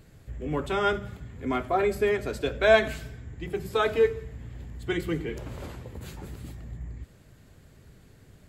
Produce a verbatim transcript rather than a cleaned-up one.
One more time. In my fighting stance, I step back, defensive side kick, spinning swing kick.